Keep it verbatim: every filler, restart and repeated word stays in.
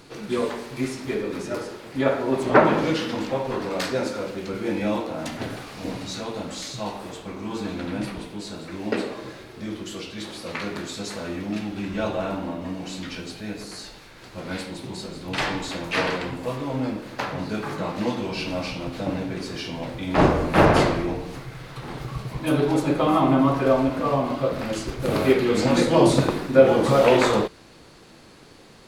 Jo visi piedalīsies. Jā, lūdzu. Man ir priekšlikums papildināt dienas kārtību ar vienu jautājumu. Un tas jautājums sāktos par grozījumiem Ventspils pilsētas domas divi tūkstoši trīspadsmitā gada divdesmit sestā jūlijā lēmumā numur simt četrdesmit pieci par Ventspils pilsētas domas komisijām un padomiem un deputātu nodrošināšanā tam nepieciešamo informāciju. Jā, bet mums nekā nav, ne materiāli, nekā, nekā mēs iekļūsim. Darbu kārtību.